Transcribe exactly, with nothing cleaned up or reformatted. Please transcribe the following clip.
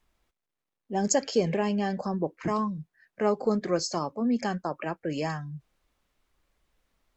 หลังจากเขียนรายงานความบกพร่องเราควรตรวจสอบว่ามีการตอบรับหรือยัง